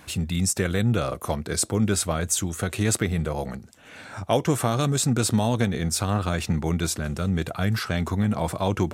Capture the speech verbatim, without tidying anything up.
Im Dienst der Länder kommt es bundesweit zu Verkehrsbehinderungen. Autofahrer müssen bis morgen in zahlreichen Bundesländern mit Einschränkungen auf Autobahnen